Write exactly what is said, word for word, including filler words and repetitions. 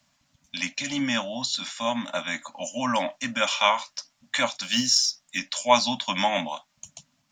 Les Calimeros se forment avec Roland Eberhardt, Kurt Wyss et trois autres membres.